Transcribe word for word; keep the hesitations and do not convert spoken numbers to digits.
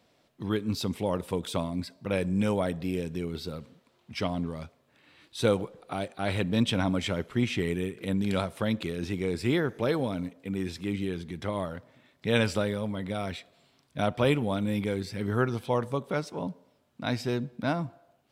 written some Florida folk songs, but I had no idea there was a genre. So I, I had mentioned how much I appreciate it, and you know how Frank is. He goes, here, play one, and he just gives you his guitar. And it's like, oh my gosh. And I played one, and he goes, have you heard of the Florida Folk Festival? And I said, no.